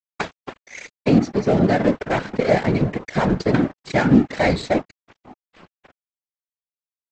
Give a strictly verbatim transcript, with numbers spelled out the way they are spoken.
Insbesondere brachte er einen bekannten Chiang Kai-shek.